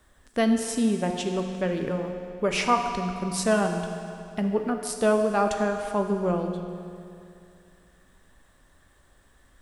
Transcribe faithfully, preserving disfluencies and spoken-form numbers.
then see that she looked very ill, were shocked and concerned, and would not stir without her for the world.